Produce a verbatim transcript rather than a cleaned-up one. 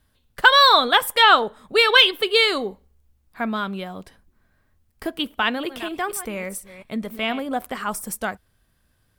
"Come on, let's go! We are waiting for you!" her mom yelled. Cookie finally came downstairs, and the family left the house to start.